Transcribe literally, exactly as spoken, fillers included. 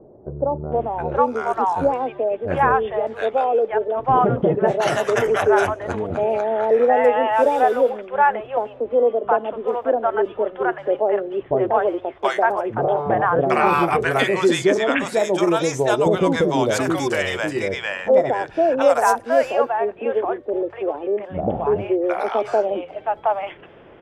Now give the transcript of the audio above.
Troppo no, troppo no, mi dispiace, gli antropologi verranno delusi. A livello culturale io mi faccio solo per donna di cultura nelle interviste, poi gli spettacoli faccio ben altro. Brava, perché così che si fa così, i giornalisti hanno quello che vogliono, tu ti diverti. Allora, io ho i diritti intellettuali, esattamente.